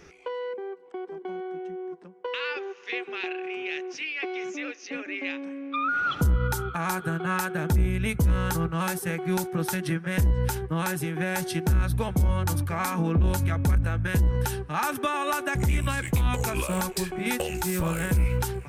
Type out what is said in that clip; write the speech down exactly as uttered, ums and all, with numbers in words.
Ave Maria, tinha que ser o senhoria. A danada me ligando, nós segue o procedimento. Nós investe nas gomonas, carro louco e apartamento. As baladas que nós toca são com beat violento.